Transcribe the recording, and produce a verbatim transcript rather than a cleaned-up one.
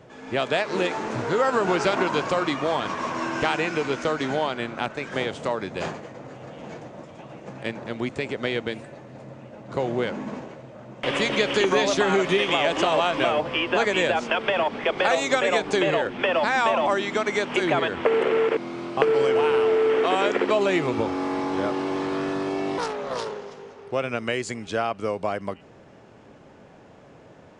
Yeah, that lick, whoever was under the thirty-one got into the thirty-one and I think may have started that. And, and we think it may have been Cole Whip. If you can get through this, you're Houdini. That's all I know. Look at this. How are you going to get through here? How are you going to get through here? Unbelievable. Wow. Unbelievable. Yep. What an amazing job, though, by Mc